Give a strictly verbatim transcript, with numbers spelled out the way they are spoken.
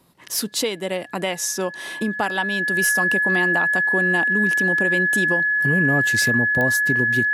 succedere adesso in Parlamento, visto anche come è andata con l'ultimo preventivo? Noi no, ci siamo posti l'obiettivo